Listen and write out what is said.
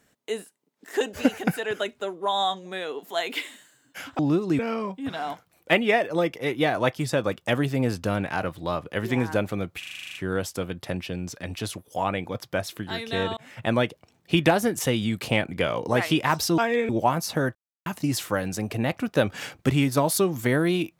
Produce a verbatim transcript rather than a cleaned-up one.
is could be considered like the wrong move. Like, absolutely, no. You know. And yet, like, it, yeah, like you said, like everything is done out of love. Everything yeah. is done from the purest of intentions and just wanting what's best for your I kid. Know. And like, he doesn't say you can't go. Like, right. he absolutely wants her to have these friends and connect with them. But he's also very